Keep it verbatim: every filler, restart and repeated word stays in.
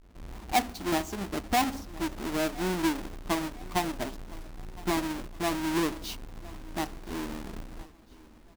Actually, I think the textbook were really con- converted from, from which, but uh,